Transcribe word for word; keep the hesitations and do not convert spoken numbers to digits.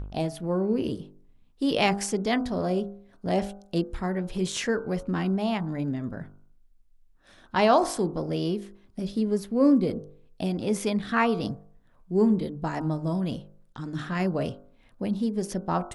as were we. He accidentally left a part of his shirt with my man, remember. I also believe that he was wounded and is in hiding, wounded by Maloney on the highway when he was about